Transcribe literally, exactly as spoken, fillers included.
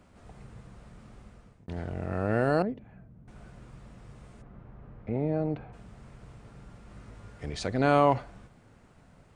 All right. And any second now.